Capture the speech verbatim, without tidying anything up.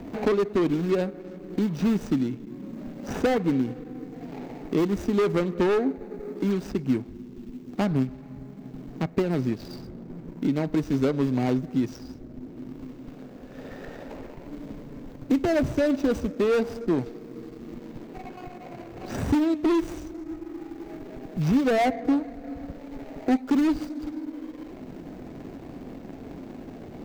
coletoria e disse-lhe: segue-me. Ele se levantou e o seguiu. Amém. Apenas isso. E não precisamos mais do que isso. Interessante esse texto. Simples, direto, o Cristo.